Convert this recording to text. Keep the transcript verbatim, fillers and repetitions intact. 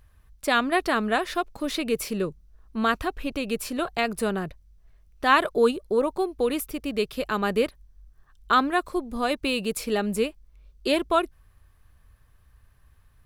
চামড়া টামড়া সব খসে গেছিল, মাথা ফেটে গেছিল একজনার। তার ওই ওরকম পরিস্থিতি দেখে আমাদের, আমরা খুব ভয় পেয়ে গেছিলাম যে এরপর